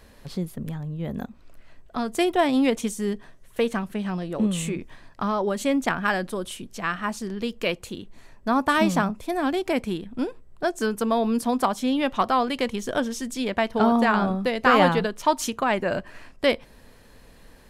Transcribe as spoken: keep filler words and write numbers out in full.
是怎么样的音乐呢？呃，这一段音乐其实非常非常的有趣。然后、嗯呃、我先讲他的作曲家，他是 Ligeti。然后大家一想，嗯、天哪 ，Ligeti， 嗯，那怎怎么我们从早期音乐跑到 Ligeti 是二十世纪也拜托这样、哦，对，大家会觉得超奇怪的，对。